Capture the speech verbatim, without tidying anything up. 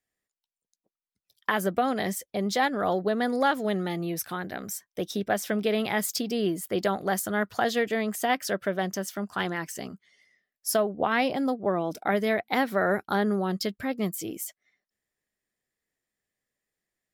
As a bonus, in general, women love when men use condoms. They keep us from getting S T Ds. They don't lessen our pleasure during sex or prevent us from climaxing. So why in the world are there ever unwanted pregnancies?